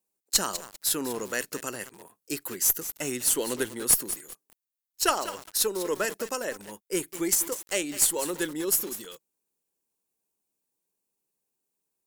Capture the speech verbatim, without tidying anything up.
Ciao, sono Roberto Palermo e questo è il suono del mio studio. Ciao, sono Roberto Palermo e questo è il suono del mio studio.